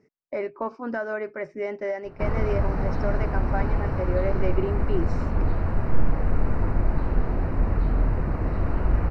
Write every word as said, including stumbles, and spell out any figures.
El co-fundador y presidente Danny Kennedy es un gestor de campañas anteriores de Greenpeace.